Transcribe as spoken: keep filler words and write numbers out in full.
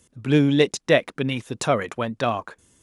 The blue-lit deck beneath the turret went dark.